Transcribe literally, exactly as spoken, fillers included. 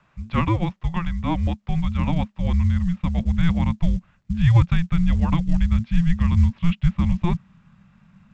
ಜಡ ವಸ್ತುಗಳಿಂದ ಮತ್ತೊಂದು ಜಡ ವಸ್ತುವನ್ನು ನಿರ್ಮಿಸಬಹುದೇ ಹೊರತು ಜೀವ ಚೈತನ್ಯ ಒಳಗೂಡಿದ ಜೀವಿಗಳನ್ನು ಸೃಷ್ಟಿಸಲು ಸಾಧ್ಯ